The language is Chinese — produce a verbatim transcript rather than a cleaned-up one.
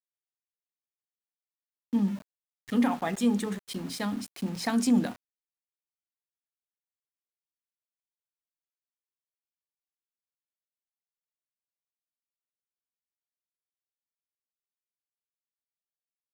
嗯，成长环境就是挺相挺相近的。